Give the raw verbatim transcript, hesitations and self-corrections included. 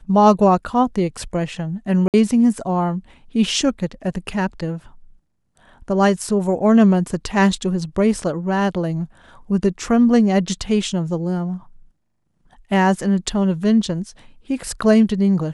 Magua caught the expression, and raising his arm, he shook it at the captive. The light silver ornaments attached to his bracelet rattling with the trembling agitation of the limb. As, in a tone of vengeance, he exclaimed in English,